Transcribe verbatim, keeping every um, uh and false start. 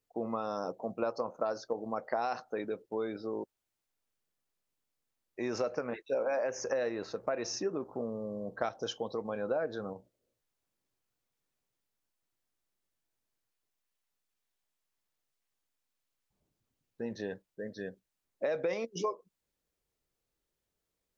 com uma, completa uma frase com alguma carta e depois o... Exatamente, é, é, é isso. É parecido com Cartas contra a Humanidade, não? Entendi, entendi. É bem, jo-